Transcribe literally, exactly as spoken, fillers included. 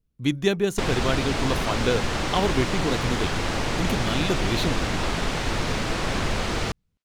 വിദ്യാഭ്യാസ പരിപാടികൾക്കുള്ള ഫണ്ട് അവർ വെട്ടിക്കുറയ്ക്കുന്നതിൽ എനിക്ക് നല്ല ദേഷ്യമുണ്ട്.